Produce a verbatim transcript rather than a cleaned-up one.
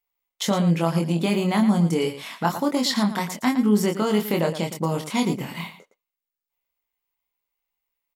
چون راه دیگری نمانده و خودش هم قطعاً روزگار فلاکتبارتری دارد.